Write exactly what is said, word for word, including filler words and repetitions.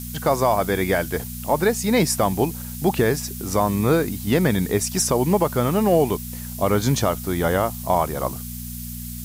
kaza haberi geldi. Adres yine İstanbul. Bu kez zanlı Yemen'in eski savunma bakanının oğlu. Aracın çarptığı yaya ağır yaralı.